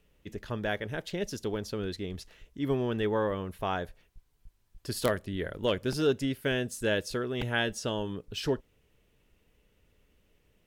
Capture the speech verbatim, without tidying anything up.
to come back and have chances to win some of those games, even when they were oh and five to start the year. Look, this is a defense that certainly had some short